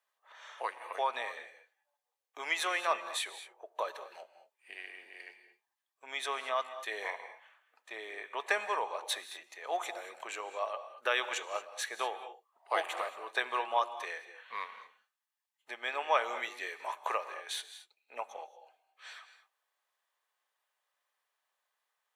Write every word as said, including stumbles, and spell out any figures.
はいはい、ここはね海沿いなんですよ、北海道の。へ海沿いにあって、で露天風呂がついていて、大きな浴場が大浴場があるんですけど、はい、大きな露天風呂もあって、うん、で目の前海で真っ暗です。なんか